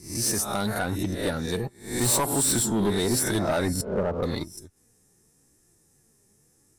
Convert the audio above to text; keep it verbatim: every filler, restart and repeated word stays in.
si è stanca anche di piangere, pensò fosse suo dovere strillare disperatamente.